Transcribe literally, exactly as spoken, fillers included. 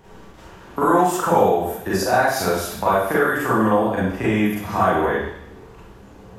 Earls Cove is accessed by ferry terminal and paved highway.